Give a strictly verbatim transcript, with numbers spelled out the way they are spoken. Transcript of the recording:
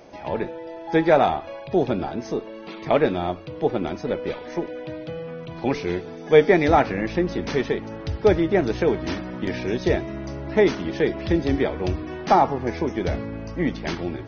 调整，增加了部分难次，调整了部分难次的表述。同时，为便利纳税人申请退税，各地电子税务局已实现配抵税申请表中大部分数据的预填功能。